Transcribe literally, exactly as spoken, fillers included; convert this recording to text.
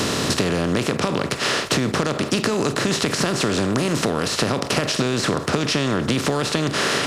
data and make it public, to put up eco-acoustic sensors in rainforests to help catch those who are poaching or deforesting,